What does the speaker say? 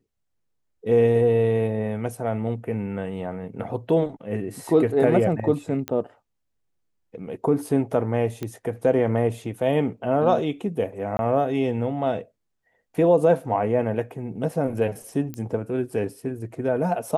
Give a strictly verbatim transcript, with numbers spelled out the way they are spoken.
إيه مثلا ممكن يعني نحطهم كول السكرتارية مثلا كول ماشي. سنتر. كول سنتر ماشي، سكرتارية ماشي، فاهم؟ انا مم. رأيي كده، يعني انا رأيي ان هما في وظائف معينة، لكن مثلا زي السيلز، انت بتقول زي السيلز كده لا،